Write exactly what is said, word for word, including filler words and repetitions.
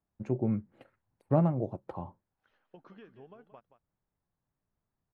조금 불안한 것 같아. 어, 그게 너 말도 맞,